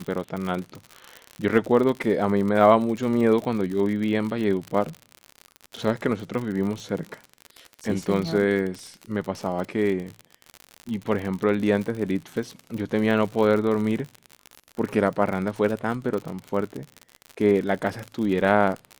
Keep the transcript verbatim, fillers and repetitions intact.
pero tan alto. Yo recuerdo que a mí me daba mucho miedo cuando yo vivía en Valledupar. Tú sabes que nosotros vivimos cerca. Sí, señor. Entonces me pasaba que, y por ejemplo el día antes del ITFES, yo temía no poder dormir porque la parranda fuera tan pero tan fuerte que la casa estuviera